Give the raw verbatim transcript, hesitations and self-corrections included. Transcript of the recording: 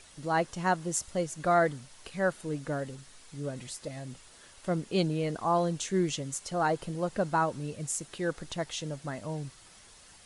I'd like to have this place guarded, carefully guarded, you understand, from any and all intrusions till I can look about me and secure protection of my own.